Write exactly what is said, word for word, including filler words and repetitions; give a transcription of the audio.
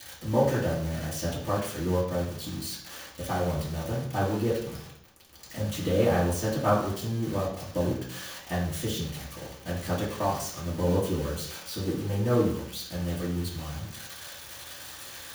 The motor down there I set apart for your private use. If I want another, I will get one. And today I will set about working you up a boat and fishing tackle, and cut a cross on the bow of yours, so that you may know yours, and never use mine.